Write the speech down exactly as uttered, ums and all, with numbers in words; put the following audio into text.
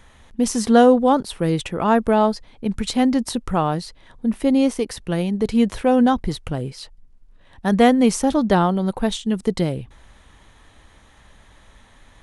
Missus Lowe once raised her eyebrows in pretended surprise when Phineas explained that he had thrown up his place, and then they settled down on the question of the day.